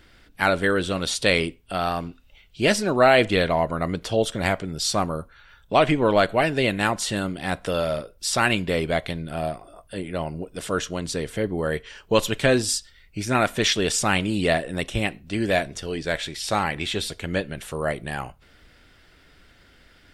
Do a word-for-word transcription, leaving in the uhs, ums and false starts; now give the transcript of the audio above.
out of Arizona State. Um, he hasn't arrived yet at Auburn. I've been told it's going to happen in the summer. A lot of people are like, why didn't they announce him at the signing day back in, uh, you know, on the first Wednesday of February? Well, it's because he's not officially a signee yet, and they can't do that until he's actually signed. He's just a commitment for right now.